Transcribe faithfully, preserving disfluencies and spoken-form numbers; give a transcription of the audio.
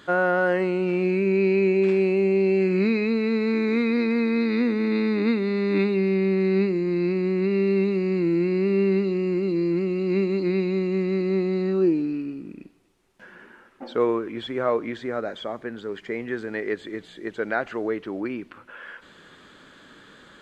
So you see how you see how that softens those changes, and it's it's it's a natural way to weep.